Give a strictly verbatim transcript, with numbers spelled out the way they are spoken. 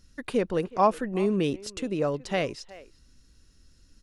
Kipling offered new meats to the old taste.